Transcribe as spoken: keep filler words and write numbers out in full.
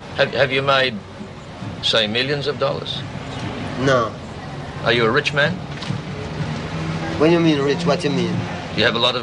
Have, have you made, say, millions of dollars? No. Are you a rich man? When you mean rich, what do you mean? Do you have a lot of